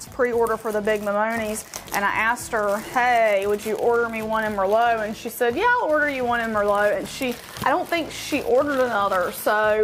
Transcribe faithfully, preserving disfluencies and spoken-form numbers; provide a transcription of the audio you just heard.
pre-order for the Big Mamonis, and I asked her, hey, would you order me one in Merlot? And she said, yeah, I'll order you one in Merlot. And she, I don't think she ordered another, so